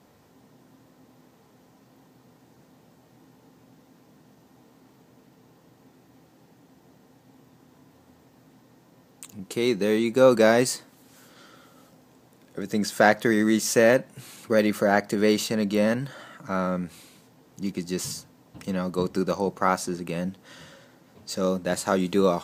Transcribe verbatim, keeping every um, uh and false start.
Okay, there you go, guys. Everything's factory reset, ready for activation again. Um, you could just, you know, go through the whole process again. So that's how you do a